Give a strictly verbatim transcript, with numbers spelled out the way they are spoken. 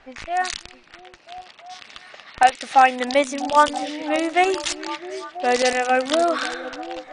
is here. I hope to find the Missing One movie. I don't know if I will.